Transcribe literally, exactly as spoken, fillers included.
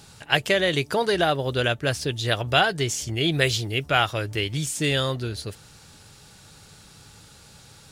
À Calais, les candélabres de la place Djerba, dessinés, imaginés par des lycéens de Sofia.